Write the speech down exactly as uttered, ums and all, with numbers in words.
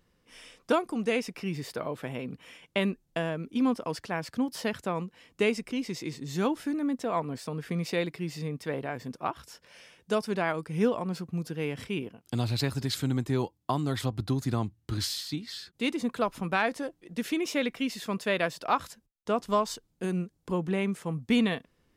Dan komt deze crisis eroverheen. En um, iemand als Klaas Knot zegt dan, deze crisis is zo fundamenteel anders dan de financiële crisis in tweeduizend acht, dat we daar ook heel anders op moeten reageren. En als hij zegt het is fundamenteel anders, wat bedoelt hij dan precies? Dit is een klap van buiten. De financiële crisis van tweeduizend acht, dat was een probleem van binnen